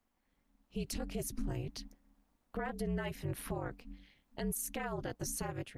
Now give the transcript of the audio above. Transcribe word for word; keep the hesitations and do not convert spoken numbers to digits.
He took his plate, grabbed a knife and fork, and scowled at the savage